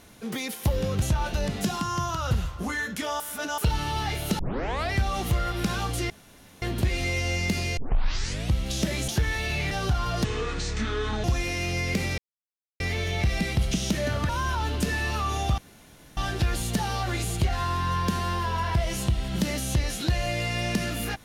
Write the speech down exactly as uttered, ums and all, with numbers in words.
Before time the dawn, we're gonna fly, fly over mountain peak. Chase tree along, let's go. We share undo under starry skies. This is living.